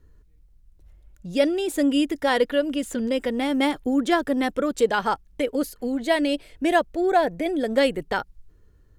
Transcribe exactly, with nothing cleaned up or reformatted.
यन्नी संगीत कार्यक्रम गी सुनने कन्नै में ऊर्जा कन्नै भरोचे दा हा ते उस ऊर्जा ने मेरा पूरा दिन लंघाई दित्ता।